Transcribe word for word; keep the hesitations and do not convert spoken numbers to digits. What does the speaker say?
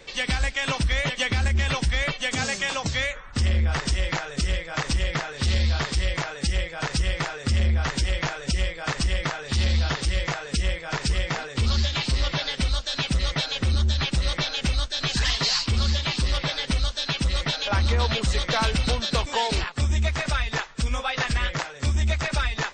Llegale que lo que, llegale que lo que, llegale que lo que. Llegale, llegale, llegale, llegale, llegale, llegale, llegale, llegale, llegale, llegale, llegale, llegale, llegale, llegale, llegale, llegale. Tú no tienes, tú no tienes, tú no tienes, tú no tienes, tú no tienes, tú no tienes, tú no tienes feria. Tú no tienes, tú no tienes, tú no tienes, tú no tienes. Traqueo musical punto com. Tú dices que baila, tú no bailas nada.